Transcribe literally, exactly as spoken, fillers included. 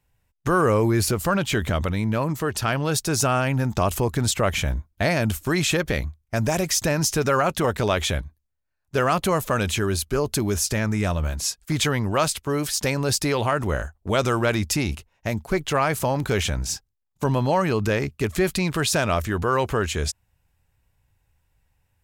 Burrow is a furniture company known for timeless design and thoughtful construction, and free shipping, and that extends to their outdoor collection. Their outdoor furniture is built to withstand the elements, featuring rust-proof stainless steel hardware, weather-ready teak, and quick-dry foam cushions. For Memorial Day, get fifteen percent off your Burrow purchase